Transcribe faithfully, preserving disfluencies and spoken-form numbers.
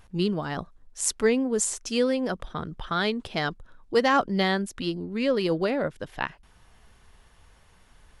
Meanwhile, spring was stealing upon Pine Camp without Nan's being really aware of the fact.